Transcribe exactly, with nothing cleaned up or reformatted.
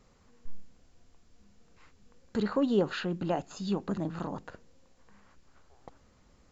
прихуевший блядь ебаный в рот